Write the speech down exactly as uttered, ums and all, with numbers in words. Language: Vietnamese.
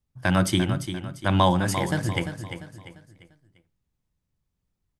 Và nó chín là màu nó sẽ rất là đẹp.